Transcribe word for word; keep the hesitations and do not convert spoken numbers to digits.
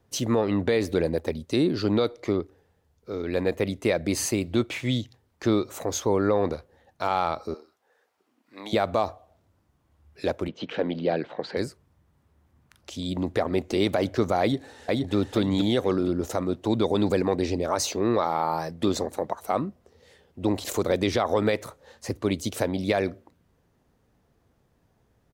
Effectivement, une baisse de la natalité. Je note que euh, la natalité a baissé depuis que François Hollande a euh, mis à bas la politique familiale française, qui nous permettait, vaille que vaille, de tenir le, le fameux taux de renouvellement des générations à deux enfants par femme. Donc il faudrait déjà remettre cette politique familiale